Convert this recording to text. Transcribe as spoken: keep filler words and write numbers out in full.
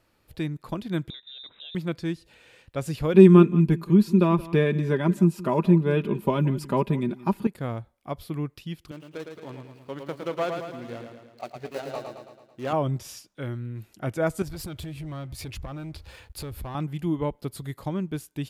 auf den Kontinent freue mich natürlich, dass ich heute jemanden begrüßen darf, der in dieser ganzen Scouting-Welt und vor allem im Scouting in Afrika absolut tief drin steckt. Und freue mich, dass du dabei bist, Julian. Ja, und ähm, als erstes ist es natürlich immer ein bisschen spannend zu erfahren, wie du überhaupt dazu gekommen bist, dich